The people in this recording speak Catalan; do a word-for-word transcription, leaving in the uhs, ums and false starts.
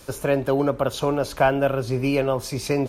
Les trenta-una persones que han de residir en els sis-cents